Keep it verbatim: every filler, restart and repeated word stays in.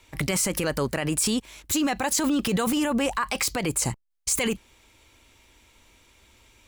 K desetiletou tradicí přijme pracovníky do výroby a expedice. Jste-li